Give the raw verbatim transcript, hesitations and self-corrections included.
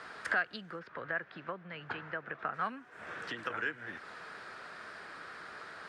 i Gospodarki Wodnej. Dzień dobry panom. Dzień dobry.